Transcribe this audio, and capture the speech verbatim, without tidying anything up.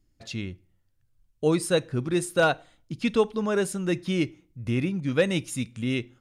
gerçeği. Oysa Kıbrıs'ta iki toplum arasındaki derin güven eksikliği